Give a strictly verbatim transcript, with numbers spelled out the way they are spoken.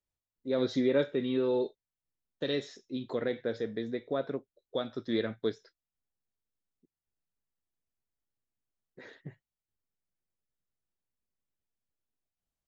Digamos, si hubieras tenido tres incorrectas en vez de cuatro, ¿cuánto te hubieran puesto?